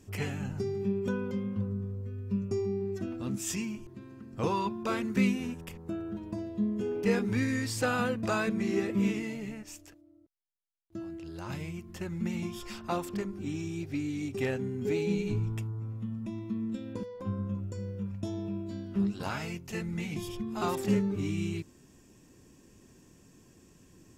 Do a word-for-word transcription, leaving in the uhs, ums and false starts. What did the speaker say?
Und sieh, ob ein Weg, der Mühsal bei mir ist, und leite mich auf dem ewigen Weg. Und leite mich auf dem ewigen Weg.